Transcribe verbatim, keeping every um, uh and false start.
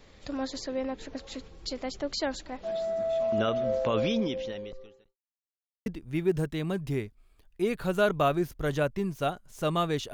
To może sobie na przykład przeczytać tą książkę. No, powinni przynajmniej skorzystać. विविधतेमध्ये एक हजार बावीस प्रजातींचा समावेश